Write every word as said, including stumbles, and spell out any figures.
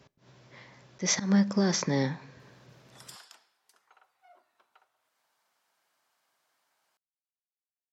Ты самая классная.